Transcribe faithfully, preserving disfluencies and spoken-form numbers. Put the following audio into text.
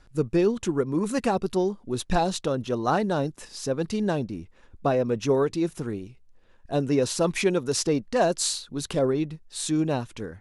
The bill to remove the capital was passed on July ninth, seventeen ninety, by a majority of three, and the assumption of the state debts was carried soon after.